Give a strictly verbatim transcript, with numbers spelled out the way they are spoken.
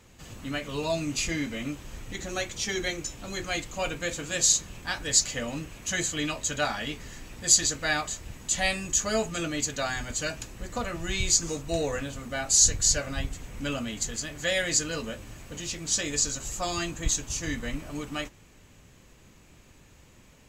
You make long tubing. You can make tubing, and we've made quite a bit of this at this kiln, truthfully not today. This is about ten, twelve millimetre diameter with quite a reasonable bore in it of about six, seven, eight millimetres, and it varies a little bit, but as you can see this is a fine piece of tubing and would make